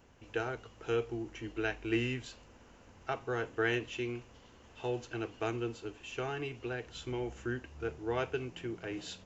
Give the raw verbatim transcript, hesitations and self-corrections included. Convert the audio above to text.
dark purple to black leaves, upright branching, holds an abundance of shiny black small fruit that ripen to a